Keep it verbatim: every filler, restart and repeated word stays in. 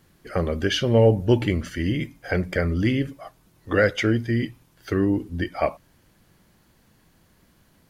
an additional booking fee and can leave a gratuity through the app.